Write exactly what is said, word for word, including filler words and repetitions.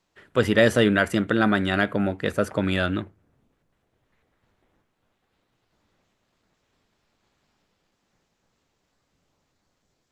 Pues ir a desayunar siempre en la mañana como que estas comidas, ¿no?